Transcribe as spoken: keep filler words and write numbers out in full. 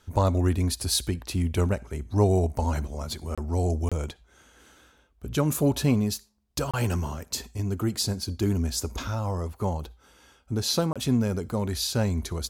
Bible readings to speak to you directly, raw Bible, as it were, raw word. But John fourteen is dynamite in the Greek sense of dunamis, the power of God. And there's so much in there that God is saying to us